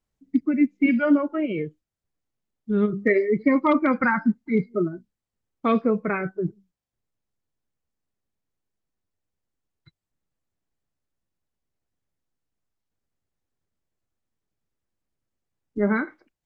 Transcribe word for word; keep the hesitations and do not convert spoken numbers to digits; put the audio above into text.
De Curitiba eu não conheço. Não sei. Qual que é o prato típico lá? Qual que é o prato? Aham.